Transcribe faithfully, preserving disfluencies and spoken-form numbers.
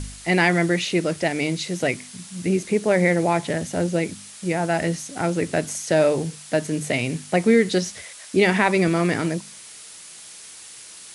And I remember she looked at me and she was like, these people are here to watch us. I was like, yeah, that is, I was like, that's so, that's insane. Like we were just, you know, having a moment on the